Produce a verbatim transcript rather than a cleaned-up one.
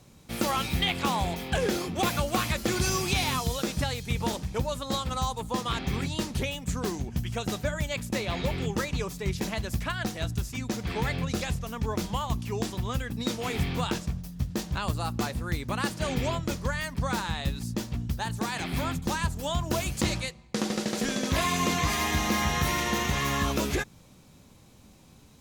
For a nickel! Waka waka doo-doo, yeah! Well, let me tell you people, it wasn't long at all before my dream came true. Because the very next day, a local radio station had this contest to see who could correctly guess the number of molecules in Leonard Nimoy's butt. I was off by three, but I still won the grand prize. That's right, a first-class one-way ticket to Albuquerque.